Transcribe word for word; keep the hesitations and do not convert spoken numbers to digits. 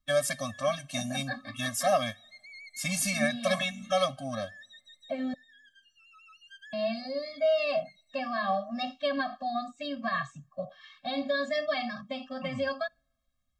lleva ese control y quién, quién sabe. Sí, sí, es tremenda locura. El de que va, un esquema Ponzi básico. Entonces, bueno, te, te sigo con